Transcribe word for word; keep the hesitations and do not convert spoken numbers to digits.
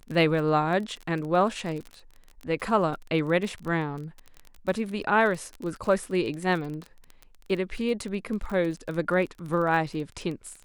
They were large and well-shaped, their colour a reddish-brown, but if the iris was closely examined, it appeared to be composed of a great variety of tints.